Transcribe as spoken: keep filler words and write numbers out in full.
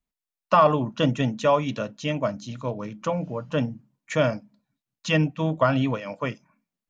大陆证券交易的监管机构为中国证券监督管理委员会。